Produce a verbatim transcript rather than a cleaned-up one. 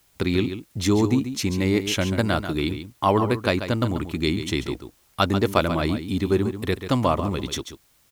ത്രീയിൽ ജ്യോതി ചിന്നയെ ഷണ്ഡനാക്കുകയും അവളുടെ കൈത്തണ്ട മുറിക്കുകയും ചെയ്തു. അതിന്റെ ഫലമായി ഇരുവരും രക്തം വാർന്നു മരിച്ചു.